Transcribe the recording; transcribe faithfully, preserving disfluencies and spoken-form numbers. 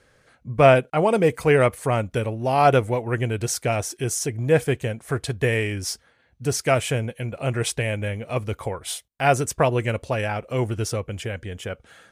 But I want to make clear up front that a lot of what we're going to discuss is significant for today's discussion and understanding of the course, as it's probably going to play out over this Open Championship.